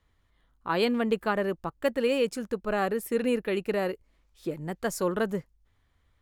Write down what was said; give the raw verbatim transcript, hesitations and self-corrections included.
Iron வண்டிக்காரரு பக்கத்திலேயே எச்சில் துப்புறாரு, சிறுநீர் கழிக்கிறாரு, என்னத்த சொல்றது.